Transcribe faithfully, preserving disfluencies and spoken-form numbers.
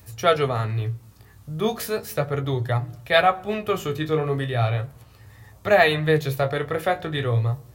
cioè Giovanni. Dux sta per duca, che era appunto il suo titolo nobiliare. Pre invece sta per prefetto di Roma.